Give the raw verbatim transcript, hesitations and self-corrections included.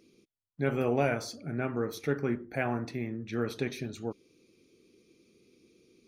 Nevertheless, a number of strictly Palatine jurisdictions were